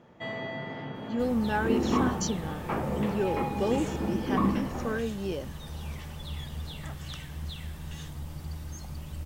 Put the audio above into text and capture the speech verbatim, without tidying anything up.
You'll marry Fatima and you'll both be happy for a year.